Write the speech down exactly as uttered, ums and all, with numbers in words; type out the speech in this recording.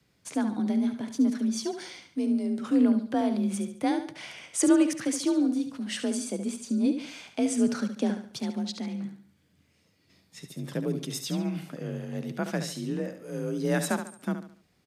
Cela en dernière partie de notre émission, mais ne brûlons pas les étapes. Selon l'expression, on dit qu'on choisit sa destinée. Est-ce votre cas, Pierre Bronstein ? C'est une très bonne question. Euh, elle n'est pas facile. Euh, il y a certains